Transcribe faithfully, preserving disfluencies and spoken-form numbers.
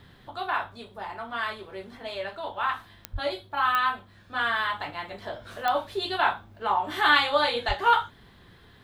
เขาก็แบบหยิบแหวนออกมาอยู่ริมทะเลแล้วก็บอกว่าเฮ้ยปรางมาแต่งงานกันเถอะแล้วพี่ก็แบบร้องไห้เว้ยแต่ก็